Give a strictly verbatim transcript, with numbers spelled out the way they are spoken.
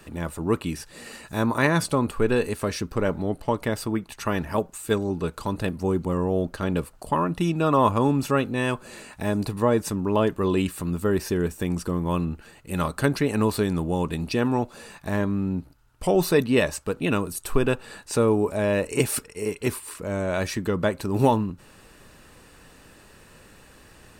now for rookies. Um, I asked on Twitter if I should put out more podcasts a week to try and help fill the content void. We're all kind of quarantined on our homes right now, um, to provide some light relief from the very serious things going on in our country and also in the world in general. Um, Paul said yes, but you know, it's Twitter, so uh, if if uh, I should go back to the one